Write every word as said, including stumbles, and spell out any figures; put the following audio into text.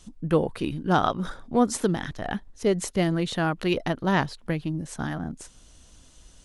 Dorky, love, what's the matter?" said Stanley sharply, at last breaking the silence.